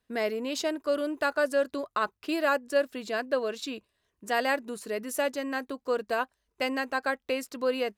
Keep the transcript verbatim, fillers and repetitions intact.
Marination करून ताका जर तूं आख्खी रात जर फ्रिजांत दवरशी जाल्यार दुसरे दिसा जेन्ना तूं करता तेन्ना ताका टेस्ट बरी येता.